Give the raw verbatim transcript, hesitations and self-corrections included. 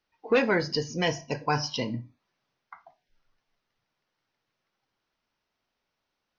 Quivers dismissed the question.